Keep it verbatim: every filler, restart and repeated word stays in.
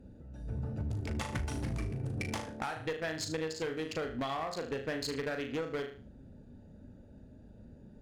at Defense Minister Richard Marles, at Defense Secretary Gilbert